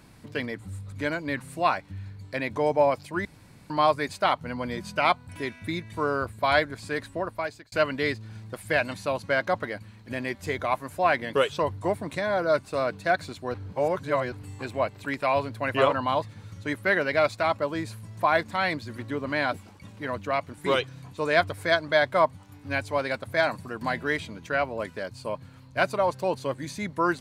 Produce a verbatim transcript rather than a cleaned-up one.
thing. They'd get it and they'd fly. And they'd go about three miles, they'd stop. And then when they'd stop, they'd feed for five to six, four to five, six, seven days to fatten themselves back up again. And then they'd take off and fly again. Right. So go from Canada to uh, Texas, where oh, you know, is what, three thousand, twenty-five hundred yep. miles? So you figure they got to stop at least five times if you do the math, you know, drop and feed. Right. So they have to fatten back up, and that's why they got to fatten them for their migration to travel like that. So that's what I was told. So if you see birds